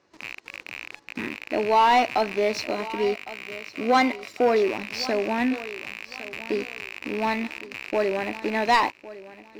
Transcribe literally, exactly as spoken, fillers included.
The y of this will have to be one forty-one. So one be one forty-one if we know that.